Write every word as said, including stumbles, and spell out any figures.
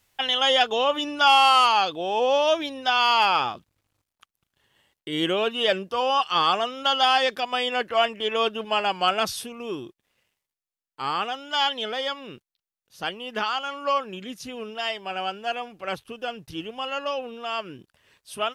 నిలయ గోవింద గోవింద. ఈరోజు ఎంతో ఆనందదాయకమైనటువంటి రోజు. మన మనస్సులు ఆనంద నిలయం సన్నిధానంలో నిలిచి ఉన్నాయి. మనమందరం ప్రస్తుతం తిరుమలలో ఉన్నాం. స్వ